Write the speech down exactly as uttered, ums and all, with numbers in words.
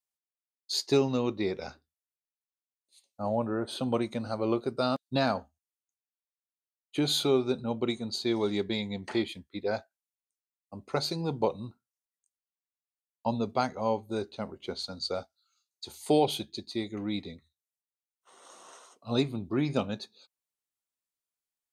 Still no data. I wonder if somebody can have a look at that. Now, just so that nobody can say, well, you're being impatient, Peter, I'm pressing the button on the back of the temperature sensor to force it to take a reading. I'll even breathe on it.